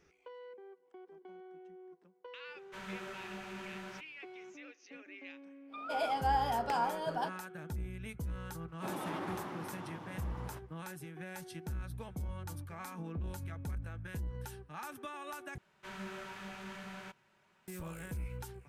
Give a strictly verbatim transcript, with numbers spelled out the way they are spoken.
Me ligando, nós sempre procedimento. Nós investe nas gomas, nos carros loucos e apartamento. As baladas rolando,